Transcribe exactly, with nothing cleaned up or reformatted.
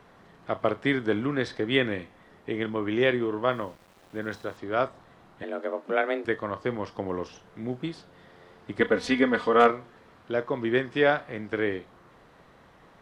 A partir del lunes que viene, en el mobiliario urbano de nuestra ciudad, en lo que popularmente conocemos como los MUPIs, y que persigue mejorar la convivencia entre